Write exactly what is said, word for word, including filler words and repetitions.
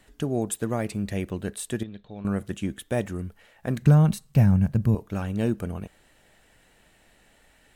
towards the writing table that stood in the corner of the Duke's bedroom, and glanced down at the book lying open on it.